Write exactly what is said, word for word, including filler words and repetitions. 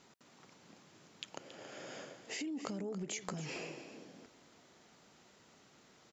фильм коробочка